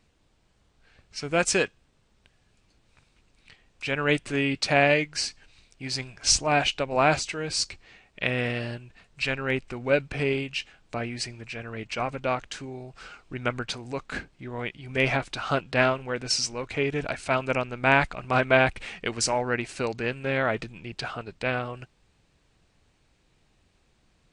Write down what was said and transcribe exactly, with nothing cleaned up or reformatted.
So that's it. Generate the tags using slash double asterisk, and generate the web page by using the Generate JavaDoc tool. Remember to look. You, you may have to hunt down where this is located. I found that on the Mac. On my Mac, it was already filled in there. I didn't need to hunt it down.